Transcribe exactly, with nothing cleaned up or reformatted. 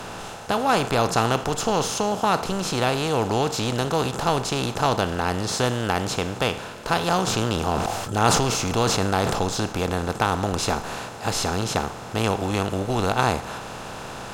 但外表长得不错，说话听起来也有逻辑，能够一套接一套的男生男前辈，他邀请你哦，拿出许多钱来投资别人的大梦想，要想一想，没有无缘无故的爱。